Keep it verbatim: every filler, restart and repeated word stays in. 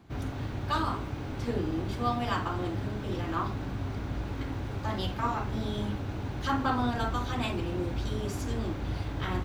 ก็ถึงช่วงเวลาประเมินครึ่งปีแล้วเนาะตอนนี้ก็มีคำประเมินแล้วก็คะแนนอยู่ในมือพี่ซึ่ง